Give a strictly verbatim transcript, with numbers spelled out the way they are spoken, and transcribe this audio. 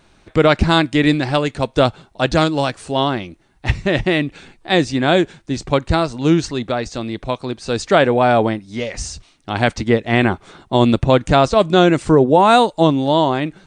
but I can't get in the helicopter. I don't like flying. And as you know, this podcast loosely based on the apocalypse. So straight away I went, yes, I have to get Anna on the podcast. I've known her for a while online,